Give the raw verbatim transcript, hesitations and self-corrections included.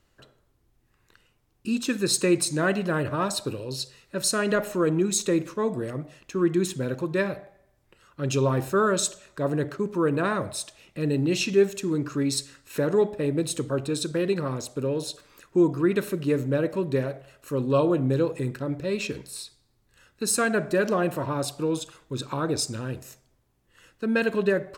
Each of the state's ninety-nine hospitals have signed up for a new state program to reduce medical debt. On July first, Governor Cooper announced an initiative to increase federal payments to participating hospitals who agree to forgive medical debt for low and middle income patients. The sign-up deadline for hospitals was August ninth. The medical debt